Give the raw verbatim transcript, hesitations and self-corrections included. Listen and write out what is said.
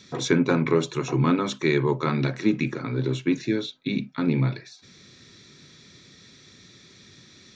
Presentan rostros humanos que evocan la crítica de los vicios y animales.